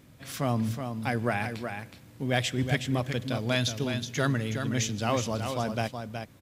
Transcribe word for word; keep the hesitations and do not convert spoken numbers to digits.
from, from Iraq. Iraq. We actually we picked them up at uh, Landstuhl, Germany, Germany, the missions I was allowed to fly back.